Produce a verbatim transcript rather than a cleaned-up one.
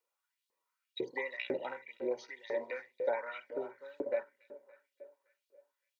If they land on a previously landed paratrooper, that